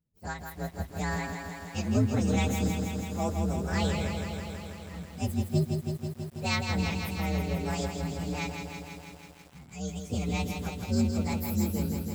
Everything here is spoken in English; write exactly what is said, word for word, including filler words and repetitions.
And new personality called the liar. As you think back on that time of your life, and that, I can't imagine how painful that season